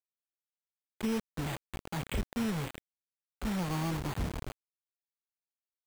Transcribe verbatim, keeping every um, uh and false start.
Песня о четыре колонны.